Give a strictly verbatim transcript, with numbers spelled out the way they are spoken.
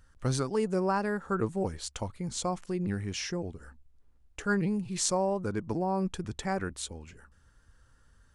Presently the latter heard a voice talking softly near his shoulder. Turning, he saw that it belonged to the tattered soldier.